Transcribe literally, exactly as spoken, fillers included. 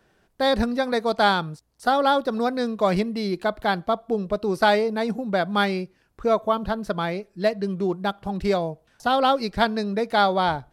แต่ถึงอย่างไรก็ตามชาวลาวจำนวนหนึ่งก็เห็นดีกับการปรับปรุงประตูไซในรูปแบบใหม่เพื่อความทันสมัยและดึงดูดนักท่องเที่ยวชาวลาวอีกท่านหนึ่งได้กล่าวว่า